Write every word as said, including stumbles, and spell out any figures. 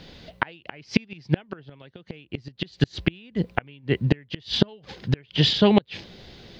I, I see these numbers and I'm like, okay, is it just the speed? I mean, they're just so there's just so much